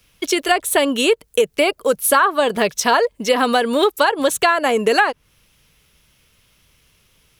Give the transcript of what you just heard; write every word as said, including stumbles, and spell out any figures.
चलचित्रक सङ्गीत एतेक उत्साहवर्धक छल जे हमर मुँह पर मुस्कान आनि देलक।